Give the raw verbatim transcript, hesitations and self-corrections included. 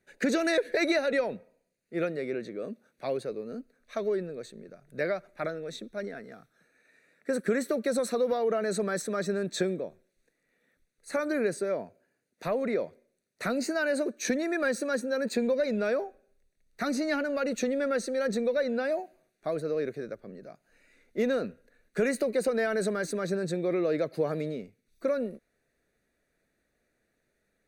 그 전에 회개하렴. 이런 얘기를 지금 바울 사도는 하고 있는 것입니다. 내가 바라는 건 심판이 아니야. 그래서 그리스도께서 사도 바울 안에서 말씀하시는 증거, 사람들이 그랬어요. 바울이요, 당신 안에서 주님이 말씀하신다는 증거가 있나요? 당신이 하는 말이 주님의 말씀이라는 증거가 있나요? 바울 사도가 이렇게 대답합니다. 이는 그리스도께서 내 안에서 말씀하시는 증거를 너희가 구함이니, 그런